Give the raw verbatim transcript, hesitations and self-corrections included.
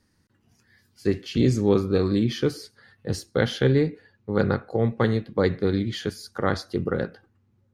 The cheese was delicious, especially when accompanied by delicious crusty bread.